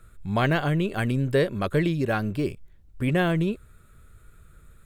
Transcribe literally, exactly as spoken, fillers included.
மணஅணி அணிந்த மகளீராங்கே பிணஅணி